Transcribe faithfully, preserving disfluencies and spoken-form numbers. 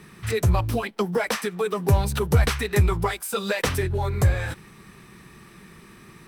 Did my point erected with the wrongs corrected and the right selected. One man.